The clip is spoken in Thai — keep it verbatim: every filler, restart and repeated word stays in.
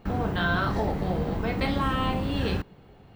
โอ้นะโอ้โอ้ไม่เป็นไร